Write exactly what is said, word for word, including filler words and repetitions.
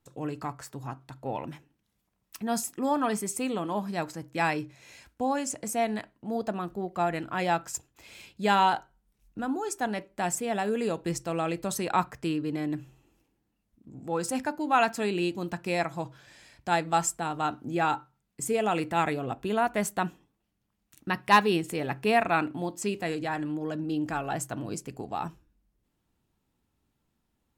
oli kaksituhattakolme. No luonnollisesti silloin ohjaukset jäi pois sen muutaman kuukauden ajaksi. Ja mä muistan, että siellä yliopistolla oli tosi aktiivinen, voisi ehkä kuvailla, että se oli liikuntakerho tai vastaava, ja siellä oli tarjolla pilatesta. Mä kävin siellä kerran, mutta siitä ei ole jäänyt mulle minkäänlaista muistikuvaa.